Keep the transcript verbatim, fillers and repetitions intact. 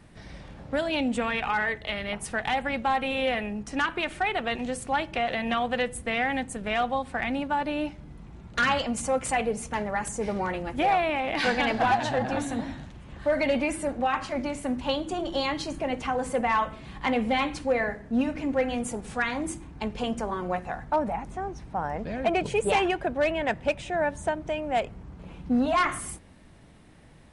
Really enjoy art, and it's for everybody, and to not be afraid of it and just like it and know that it's there and it's available for anybody. I am so excited to spend the rest of the morning with Yay. you. We're going to watch her do some we're going to do some watch her do some painting, and she's going to tell us about an event where you can bring in some friends and paint along with her. Oh, that sounds fun. Very and did she cool. say yeah. you could bring in a picture of something that Yes.